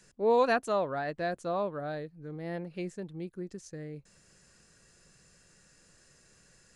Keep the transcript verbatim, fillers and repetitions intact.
Oh, that's all right, that's all right, the man hastened meekly to say.